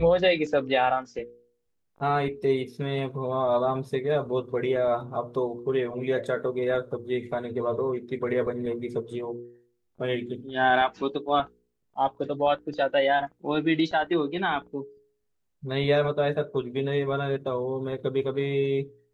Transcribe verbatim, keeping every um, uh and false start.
हो जाएगी सब्जी आराम से। हाँ इतने इसमें बहुत आराम से क्या, बहुत बढ़िया। आप तो पूरे उंगलियां चाटोगे यार सब्जी खाने के बाद, वो इतनी बढ़िया बन जाएगी सब्जी वो पनीर की। यार आपको तो बहुत आपको तो बहुत कुछ आता है यार, और भी डिश आती होगी ना आपको। नहीं यार, मैं तो ऐसा कुछ भी नहीं बना लेता हूँ मैं, कभी कभी